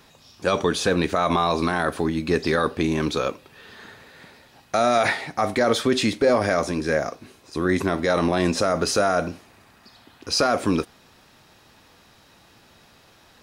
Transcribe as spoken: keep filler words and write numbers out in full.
upwards seventy-five miles an hour before you get the R P Ms up. Uh, I've got to switch these bell housings out. It's the reason I've got them laying side by side, aside from the